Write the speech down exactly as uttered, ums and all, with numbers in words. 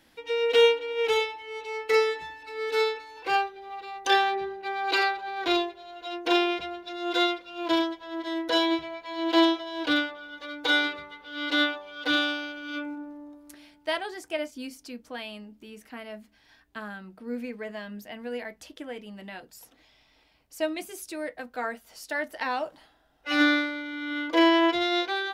That'll just get us used to playing these kind of um, groovy rhythms and really articulating the notes. So Missus Stewart of Garth starts out